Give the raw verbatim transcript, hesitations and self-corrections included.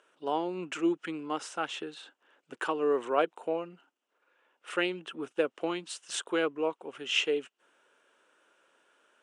long drooping mustaches, the color of ripe corn, framed with their points the square block of his shaved